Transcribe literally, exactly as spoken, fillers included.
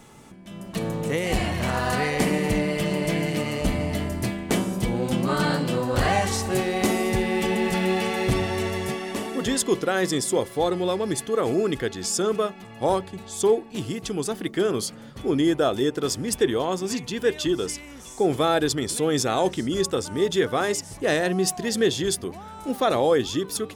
Te daré uma no oeste. O disco traz em sua fórmula uma mistura única de samba, rock, soul e ritmos africanos, unida a letras misteriosas e divertidas, com várias menções a alquimistas medievais e a Hermes Trismegisto, um faraó egípcio que